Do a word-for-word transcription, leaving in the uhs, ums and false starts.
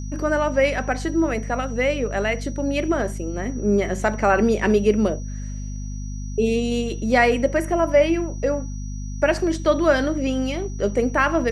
E quando ela veio, a partir do momento que ela veio, ela é tipo minha irmã, assim, né? Minha, sabe que ela era minha amiga irmã. E, e aí, depois que ela veio, eu praticamente todo ano vinha, eu tentava ver